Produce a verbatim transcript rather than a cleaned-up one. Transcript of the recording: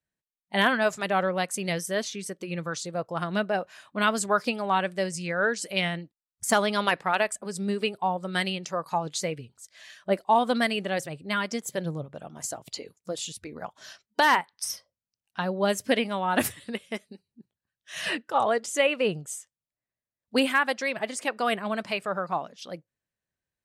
And I don't know if my daughter Lexi knows this. She's at the University of Oklahoma. But when I was working a lot of those years and selling all my products, I was moving all the money into our college savings, like all the money that I was making. Now, I did spend a little bit on myself too. Let's just be real. But I was putting a lot of it in college savings. We have a dream. I just kept going, I want to pay for her college. Like,